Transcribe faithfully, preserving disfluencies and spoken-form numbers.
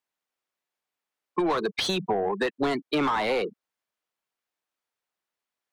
Who are the people that went M I A?